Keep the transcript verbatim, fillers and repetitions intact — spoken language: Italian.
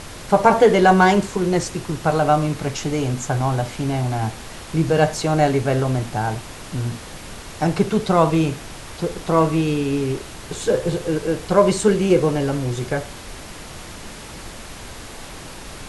fa parte della mindfulness di cui parlavamo in precedenza, no? Alla fine è una liberazione a livello mentale. Mm. Anche tu trovi, trovi, trovi sollievo nella musica?